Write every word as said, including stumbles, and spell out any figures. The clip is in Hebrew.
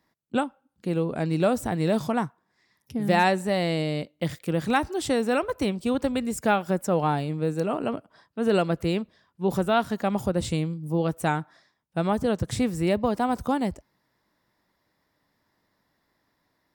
לא, כאילו, אני לא עושה, אני לא יכולה. כן. ואז, איך, כאילו, החלטנו שזה לא מתאים, כי הוא תמיד נזכר אחרי צהריים, וזה לא, לא, וזה לא מתאים, והוא חזר אחרי כמה חודשים, והוא רצה, ואמרתי לו, תקשיב, זה יהיה באותה מתכונת.